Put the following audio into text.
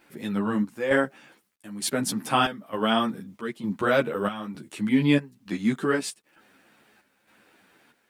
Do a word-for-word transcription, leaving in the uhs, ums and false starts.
in the room there. And we spend some time around breaking bread, around communion, the Eucharist.